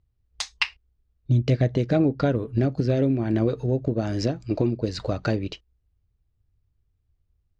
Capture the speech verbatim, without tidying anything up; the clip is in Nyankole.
ninteekateeka ngu Karo nakuzaara omwana we ow'okubanza nk'omu kwezi kwa kabiri.